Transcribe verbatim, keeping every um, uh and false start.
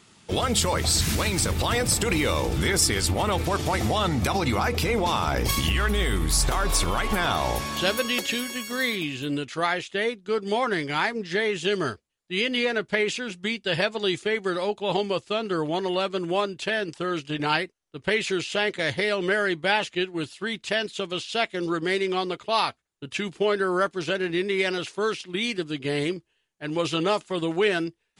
One choice, Wayne's Appliance Studio. This is one oh four point one W I K Y. Your news starts right now. seventy-two degrees in the tri-state. Good morning. I'm Jay Zimmer. The Indiana Pacers beat the heavily favored Oklahoma Thunder one eleven to one ten Thursday night. The Pacers sank a Hail Mary basket with three-tenths of a second remaining on the clock. The two-pointer represented Indiana's first lead of the game and was enough for the win.